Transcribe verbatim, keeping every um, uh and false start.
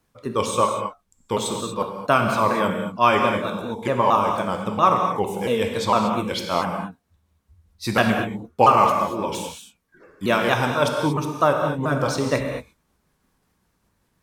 tuossa tota, tämän sarjan aikana, kevään aikana, että Barkov ei ehkä saanut itsestään sitä niin parasta ulos. Ja, ja hän myös tunnustaa, että myöntää siitä